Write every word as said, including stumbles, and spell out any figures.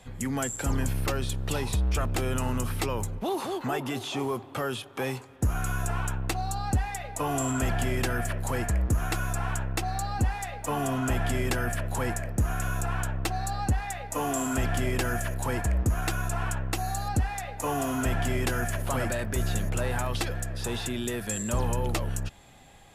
You might come in first place, drop it on the floor. Might get you a purse, babe. Boom, make it earthquake. Boom, make it earthquake. Boom, make it earthquake. Boom, make it earthquake. Find a bad bitch in Playhouse, say she live in NoHo.